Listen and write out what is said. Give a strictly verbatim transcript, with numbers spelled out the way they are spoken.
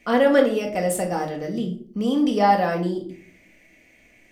ಅರಮನೆಯ ಕೆಲಸಗಾರರಲ್ಲಿ ನೀಂದಿಯ ರಾಣಿ